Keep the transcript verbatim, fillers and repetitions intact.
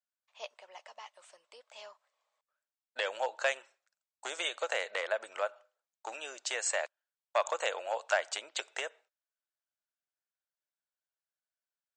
Hẹn gặp lại các bạn ở phần tiếp theo. Để ủng hộ kênh, quý vị có thể để lại bình luận cũng như chia sẻ hoặc có thể ủng hộ tài chính trực tiếp